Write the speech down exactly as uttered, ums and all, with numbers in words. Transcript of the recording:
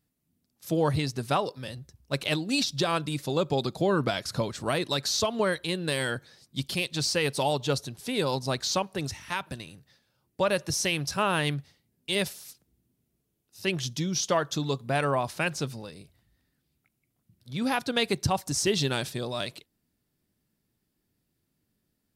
for his development. Like at least John DeFilippo, the quarterback's coach, right? Like somewhere in there, you can't just say it's all Justin Fields. Like something's happening. But at the same time, if things do start to look better offensively, you have to make a tough decision, I feel like.